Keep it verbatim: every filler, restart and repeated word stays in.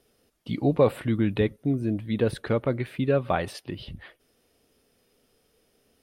Die Oberflügeldecken sind wie das Körpergefieder weißlich.